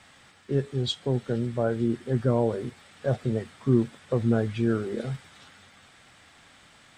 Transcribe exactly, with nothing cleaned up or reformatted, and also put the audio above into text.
It is spoken by the Igala ethnic group of Nigeria.